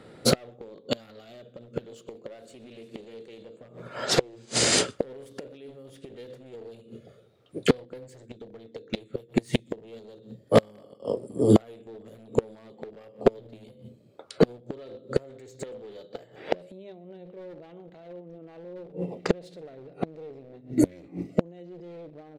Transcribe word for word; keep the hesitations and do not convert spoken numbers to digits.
साहब को यहाँ लाए अपन, फिर उसको कराची भी लेके गए कई दफा, और उस तकलीफ में उसकी डेथ भी हो गई। तो कैंसर की तो बड़ी तकलीफ है, किसी को भी अगर भाई को, बहन को, माँ को, बाप को होती है तो पूरा घर डिस्टर्ब हो जाता है। ईअं हुन हिकिड़ो गानो ठाहियो, हुनजो नालो क्रिस्टलाइज, अंग्रेजी में। उन जी गानो